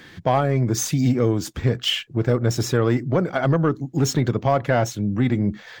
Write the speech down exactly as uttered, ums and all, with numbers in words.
buying the C E O's pitch without necessarily one. I remember listening to the podcast and reading